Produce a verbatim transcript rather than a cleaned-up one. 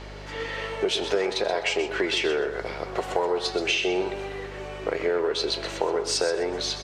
There's some things to actually increase your uh, performance of the machine. Right here where it says performance settings.